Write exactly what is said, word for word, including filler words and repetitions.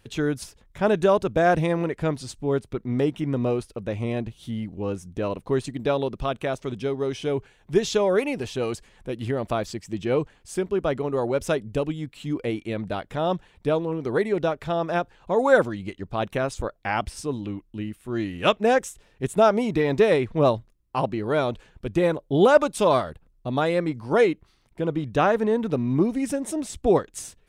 Richards kind of dealt a bad hand when it comes to sports, but making the most of the hand he was dealt. Of course, you can download the podcast for The Joe Rose Show, this show, or any of the shows that you hear on five sixty The Joe, simply by going to our website, W Q A M dot com, downloading the radio dot com app, or wherever you get your podcasts for absolutely free. Up next, it's not me, Dan Day. Well, I'll be around, but Dan Le Batard, a Miami great, going to be diving into the movies and some sports